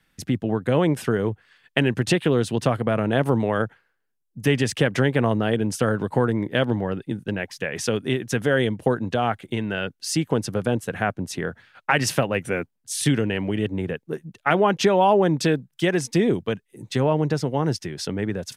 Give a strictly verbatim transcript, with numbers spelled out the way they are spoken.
these people were going through. And in particular, as we'll talk about on Evermore, they just kept drinking all night and started recording Evermore the next day. So it's a very important doc in the sequence of events that happens here. I just felt like the pseudonym, we didn't need it. I want Joe Alwyn to get his due, but Joe Alwyn doesn't want his due. So maybe that's